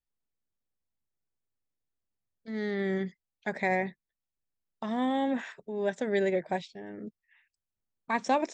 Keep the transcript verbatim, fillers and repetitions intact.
Mm, okay. Um, ooh, that's a really good question. I've thought